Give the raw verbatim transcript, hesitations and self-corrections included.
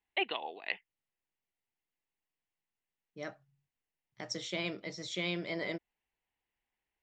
they go away. Yep. That's a shame. It's a shame. And, and